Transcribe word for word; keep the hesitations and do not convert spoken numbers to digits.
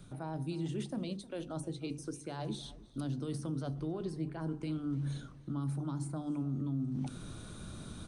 gravar vídeos justamente para as nossas redes sociais. Nós dois somos atores, o Ricardo tem um, uma formação num, num